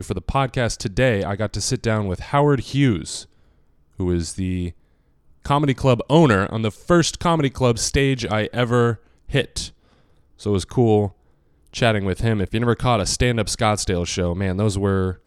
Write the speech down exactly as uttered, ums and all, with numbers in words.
For the podcast today, I got to sit down with Howard Hughes, who is the comedy club owner on the first comedy club stage I ever hit. So it was cool chatting with him. If you never caught a stand-up Scottsdale show, man, those were